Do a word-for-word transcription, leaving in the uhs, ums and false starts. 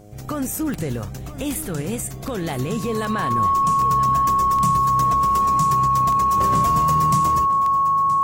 Consúltelo. Esto es Con la Ley en la Mano.